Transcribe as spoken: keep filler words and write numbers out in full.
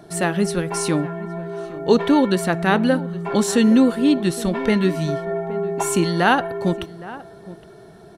sa résurrection. Autour de sa table, on se nourrit de son pain de vie. C'est là qu'on trouve